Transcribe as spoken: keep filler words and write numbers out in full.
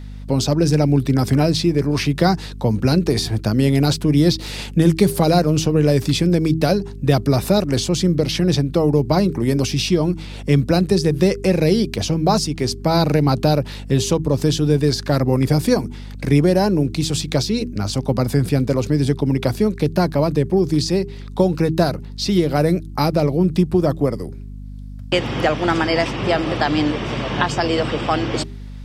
responsables de la multinacional siderúrgica con plantes también en Asturias, en el que falaron sobre la decisión de Mittal de aplazarles sus inversiones en toda Europa, incluyendo Sisión, en plantes de D R I, que son básicas para rematar el so proceso de descarbonización. Rivera non quiso sí casi, na so comparecencia ante los medios de comunicación que está acabando de producirse, concretar si llegaren a algún tipo de acuerdo. De alguna manera, efectivamente, también ha salido Gijón.